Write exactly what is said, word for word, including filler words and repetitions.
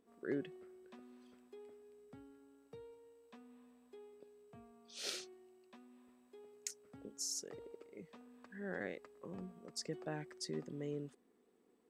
Rude. Let's see. Alright, well, let's get back to the main